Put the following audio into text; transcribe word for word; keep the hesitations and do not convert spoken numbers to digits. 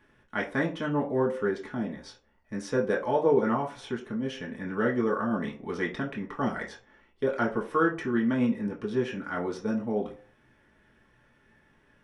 I thanked General Ord for his kindness, and said that although an officer's commission in the regular army was a tempting prize, yet I preferred to remain in the position I was then holding.